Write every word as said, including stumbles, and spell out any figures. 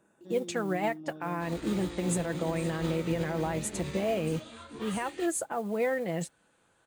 interact on even things that are going on maybe in our lives today, we have this awareness